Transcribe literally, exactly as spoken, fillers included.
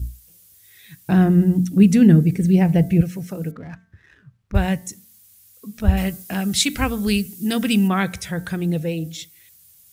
Um, we do know because we have that beautiful photograph. But, but um, she probably, nobody marked her coming of age.